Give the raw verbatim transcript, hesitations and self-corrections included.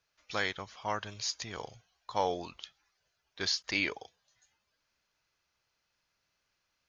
Plate of hardened steel, called the stele.